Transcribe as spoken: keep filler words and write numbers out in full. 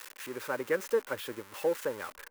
If you decide against it, I shall give the whole thing up.